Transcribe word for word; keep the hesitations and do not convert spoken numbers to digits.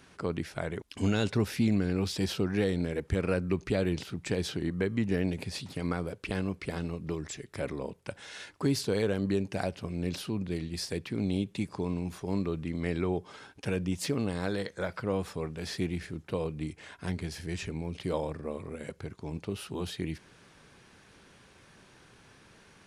di fare un altro film nello stesso genere per raddoppiare il successo di Baby Jane, che si chiamava Piano piano dolce Carlotta. Questo era ambientato nel sud degli Stati Uniti con un fondo di melò tradizionale. La Crawford si rifiutò di, anche se fece molti horror eh, per conto suo, si rifiutò